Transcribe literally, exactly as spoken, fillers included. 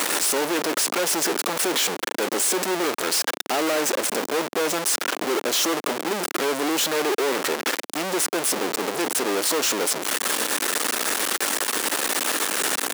Soviet expresses its conviction that the city workers, allies of the Port peasants, will assure complete revolutionary order, indispensable to the victory of socialism.